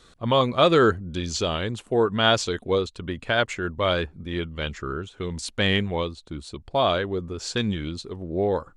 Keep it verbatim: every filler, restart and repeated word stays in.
Among other designs, Fort Massac was to be captured by the adventurers, whom Spain was to supply with the sinews of war.